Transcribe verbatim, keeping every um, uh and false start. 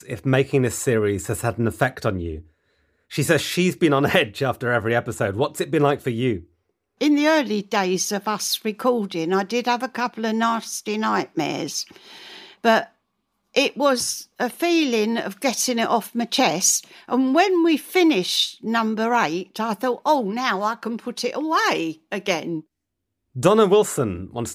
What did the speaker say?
if making this series has had an effect on you. She says she's been on edge after every episode. What's it been like for you? In the early days of us recording, I did have a couple of nasty nightmares, but it was a feeling of getting it off my chest. And when we finished number eight, I thought, oh, now I can put it away again. Donna Wilson wants